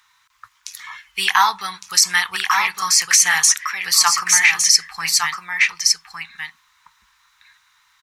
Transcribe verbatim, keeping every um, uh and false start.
The album was met with critical success, but saw commercial disappointment.